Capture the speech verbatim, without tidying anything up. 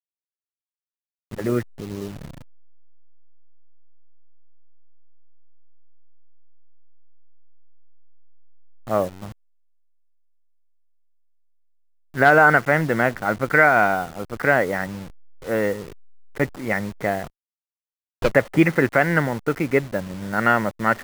ملوش ال- اه والله. لا لا، انا فاهم دماغك على فكره. على فكره يعني آه، فك يعني ك... كتفكير في الفن منطقي جدا ان انا ما اسمعش